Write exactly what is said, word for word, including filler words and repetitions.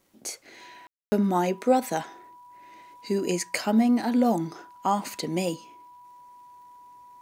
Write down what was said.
for my brother, who is coming along after me.